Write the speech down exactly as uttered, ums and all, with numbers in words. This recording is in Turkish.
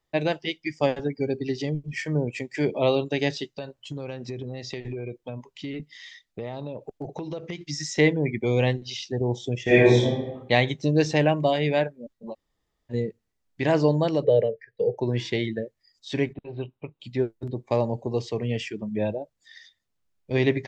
Nereden pek bir fayda görebileceğimi düşünmüyorum. Çünkü aralarında gerçekten tüm öğrencilerin en sevdiği öğretmen bu ki ve yani okulda pek bizi sevmiyor gibi öğrenci işleri olsun şey olsun. Yani gittiğimde selam dahi vermiyorlar. Hani biraz onlarla da aram kötü okulun şeyiyle. Sürekli zırt pırt gidiyorduk falan okulda sorun yaşıyordum bir ara. Öyle bir